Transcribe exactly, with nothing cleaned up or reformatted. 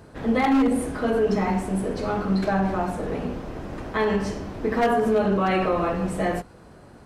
And then his cousin texts and said, do you want to come to Belfast with me? And because there's another boy going, he says,